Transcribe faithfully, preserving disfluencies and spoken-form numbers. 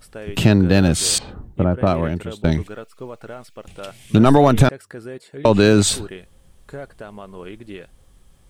Ken Dennis that I thought were interesting. The number one test is